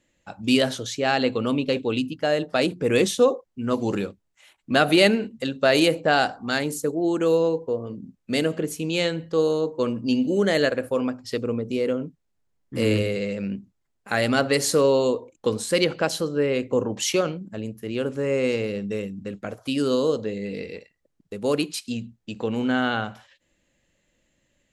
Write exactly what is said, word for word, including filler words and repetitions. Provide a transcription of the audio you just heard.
vida social, económica y política del país, pero eso no ocurrió. Más bien, el país está más inseguro, con menos crecimiento, con ninguna de las reformas que se prometieron. Mm. Eh, además de eso, con serios casos de corrupción al interior de, de, del partido de, de Boric y, y con una